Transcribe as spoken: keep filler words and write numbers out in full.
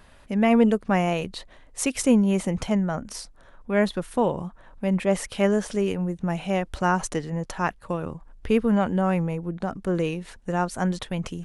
It made me look my age, sixteen years and ten months, whereas before, when dressed carelessly and with my hair plastered in a tight coil, people not knowing me would not believe that I was under twenty.